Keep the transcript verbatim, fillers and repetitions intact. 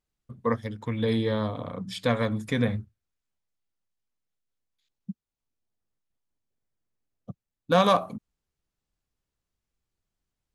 بروح الكلية، بشتغل كده يعني. لا لا.